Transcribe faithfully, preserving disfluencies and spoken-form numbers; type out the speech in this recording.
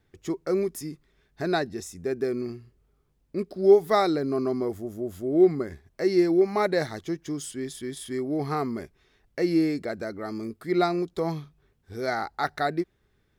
tso eŋuti hena dzesidede nu. Ŋkuwo va le nɔnɔme vovovowo me eye woma ɖe hatsotso suesuesuewo hã me eye gadagramekui la ŋutɔ hea akaɖi